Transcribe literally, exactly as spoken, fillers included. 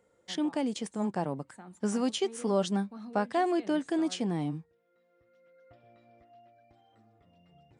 большим количеством коробок. Звучит сложно, пока мы только начинаем.